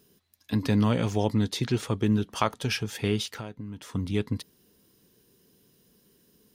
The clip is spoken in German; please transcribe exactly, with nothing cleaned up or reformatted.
Der neu erworbene Titel verbindet praktische Fähigkeiten mit fundierten